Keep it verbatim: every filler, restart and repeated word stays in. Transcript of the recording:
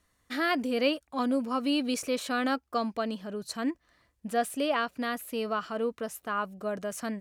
यहाँ धेरै अनुभवी विश्लेषणक कम्पनीहरू छन् जसले आफ्ना सेवाहरू प्रस्ताव गर्दछन्।